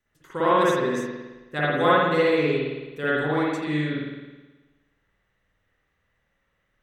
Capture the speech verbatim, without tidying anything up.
promises that one day they're going to